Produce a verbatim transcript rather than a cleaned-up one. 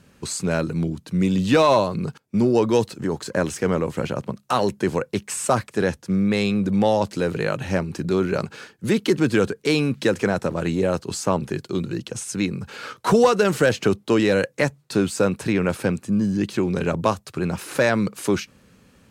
och snäll mot miljön. Något vi också älskar med HelloFresh är att man alltid får exakt rätt mängd mat levererad hem till dörren. Vilket betyder att du enkelt kan äta varierat och samtidigt undvika svinn. Koden FreshTutto ger ettusen trehundrafemtionio kronor i rabatt på dina fem första